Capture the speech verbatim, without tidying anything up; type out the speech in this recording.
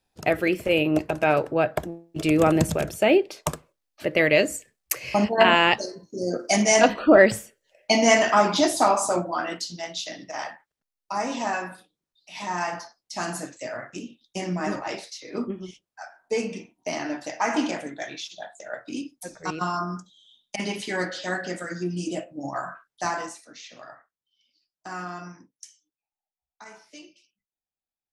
everything about what we do on this website, but there it is. And then, uh, and then of course. And then I just also wanted to mention that I have had tons of therapy in my mm-hmm. life too. Mm-hmm. A big fan of it. I think everybody should have therapy. Agreed. Um, and if you're a caregiver, you need it more. That is for sure. Um, I think